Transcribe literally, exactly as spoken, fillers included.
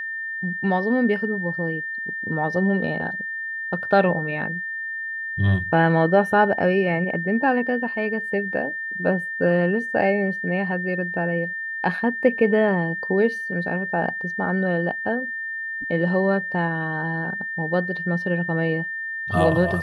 معظمهم بياخدوا وسايط. معظمهم يعني، اكترهم يعني. مم. فموضوع صعب قوي يعني. قدمت على كذا حاجة الصيف ده، بس آه، لسه يعني مستنية حد يرد عليا. اخدت كده كورس، مش عارفة تع- تسمع عنه ولا لأ، اللي هو بتاع مبادرة مصر الرقمية، مبادرة اه